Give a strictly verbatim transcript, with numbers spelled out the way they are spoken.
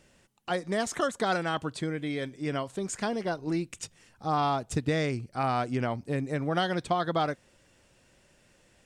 I, NASCAR's got an opportunity, and, you know, things kind of got leaked uh, today, uh, you know, and, and we're not going to talk about it.